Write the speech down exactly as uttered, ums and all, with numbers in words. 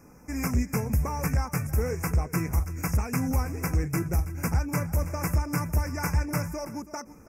We come bow ya, first happy hack. Say you want it, we do that. And we put us on a fire and we so good.